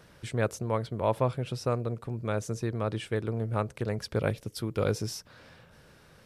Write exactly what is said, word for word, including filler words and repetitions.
die Schmerzen morgens beim Aufwachen schon sind, dann kommt meistens eben auch die Schwellung im Handgelenksbereich dazu. Da ist es